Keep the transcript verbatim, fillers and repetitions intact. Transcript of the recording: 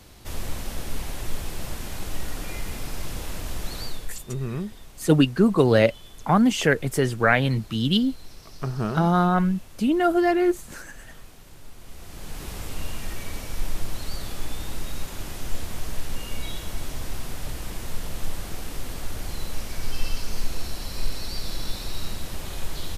Mm-hmm. So we Google it. On the shirt, it says Ryan Beatty. Uh-huh. Um, do you know who that is?